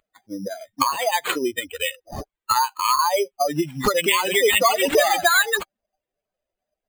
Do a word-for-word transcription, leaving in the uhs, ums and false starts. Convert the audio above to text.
than that. I actually think it is. I, I, oh, you, but now you're going to do it.